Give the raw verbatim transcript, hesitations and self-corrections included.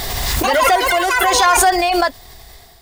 दरअसल पुलिस प्रशासन ने मत